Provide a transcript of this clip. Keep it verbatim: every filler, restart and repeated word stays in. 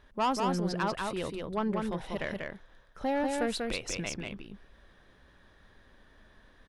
Rosalind was outfield, outfield wonderful, wonderful hitter. hitter. Clara, Clara first, first base, base maybe. maybe.